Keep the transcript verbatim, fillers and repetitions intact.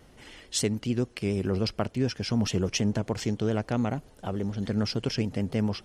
sentido que los dos partidos, que somos el ochenta por ciento de la Cámara, hablemos entre nosotros e intentemos